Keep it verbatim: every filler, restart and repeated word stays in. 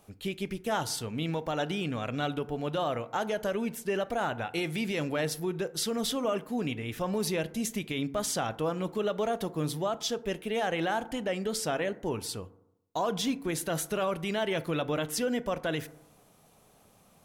Kiki Picasso, Mimmo Paladino, Arnaldo Pomodoro, Agatha Ruiz de la Prada e Vivienne Westwood sono solo alcuni dei famosi artisti che in passato hanno collaborato con Swatch per creare l'arte da indossare al polso. Oggi questa straordinaria collaborazione porta le